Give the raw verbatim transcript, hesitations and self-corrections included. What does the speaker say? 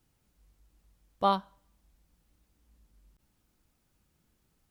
八